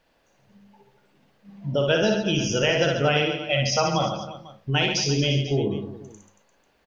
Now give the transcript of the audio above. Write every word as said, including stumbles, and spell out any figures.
The weather is rather dry and summer nights remain cool.